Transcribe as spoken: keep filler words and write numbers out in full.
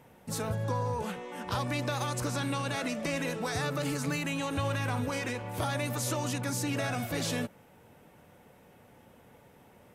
To go, I'll beat the odds cause I know that he did it. Wherever he's leading, you'll know that I'm with it. Fighting for souls, you can see that I'm fishing.